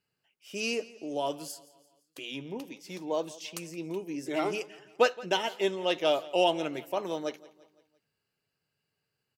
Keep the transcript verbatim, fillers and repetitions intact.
He loves B movies. He loves cheesy movies. Yeah. And he, but not in like a, oh, I'm going to make fun of them. Like,